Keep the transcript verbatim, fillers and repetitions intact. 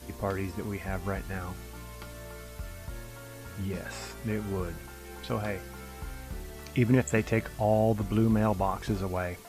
parties that we have right now. Yes, it would. So hey, even if they take all the blue mailboxes away,